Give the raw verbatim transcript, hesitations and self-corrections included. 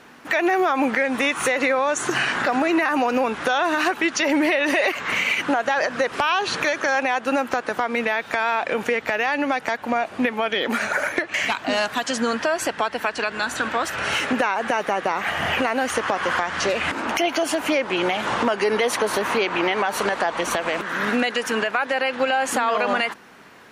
Că ne m-am gândit serios că mâine am o nuntă a fiicei mele. Na, de, de Paști, cred că ne adunăm toată familia ca în fiecare an, numai că acum ne mărim. Da, faceți nuntă? Se poate face la dumneavoastră în post? Da, da, da, da. La noi se poate face. Cred că o să fie bine. Mă gândesc că o să fie bine, numai sănătate să avem. Mergeți undeva de regulă sau no. rămâneți?